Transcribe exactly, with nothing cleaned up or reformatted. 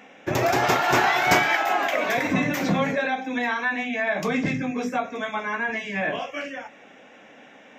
गई थी तुम छोड़कर अब तुम्हें आना नहीं है, हुई थी तुम गुस्सा अब तुम्हें मनाना नहीं है।